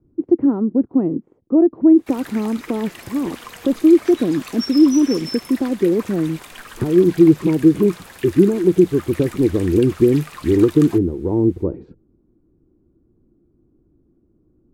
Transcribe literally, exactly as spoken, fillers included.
to come with Quince. Go to quince.com slash pack for free shipping and three sixty-five day returns. Hiring for your small business? If you're not looking for professionals on LinkedIn, you're looking in the wrong place.